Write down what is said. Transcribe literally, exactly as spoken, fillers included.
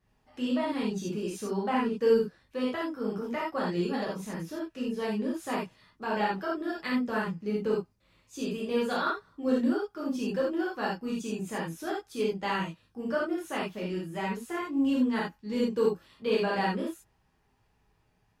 Ký ban hành chỉ thị số ba mươi tư về tăng cường công tác quản lý hoạt động sản xuất kinh doanh nước sạch, bảo đảm cấp nước an toàn liên tục. Chỉ thị nêu rõ, nguồn nước, công trình cấp nước và quy trình sản xuất, truyền tải, cung cấp nước sạch phải được giám sát nghiêm ngặt, liên tục để bảo đảm nước